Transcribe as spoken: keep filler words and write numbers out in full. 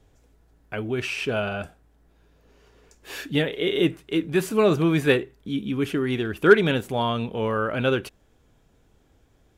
I wish, uh, you know, it, it, it, this is one of those movies that you, you wish it were either thirty minutes long or another two